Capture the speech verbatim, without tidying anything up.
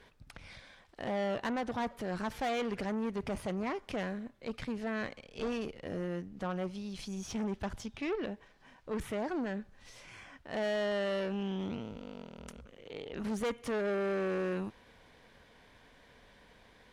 Euh, à ma droite, Raphaël Granier de Cassagnac, écrivain et euh, dans la vie physicien des particules au CERN. Euh, vous êtes... Euh,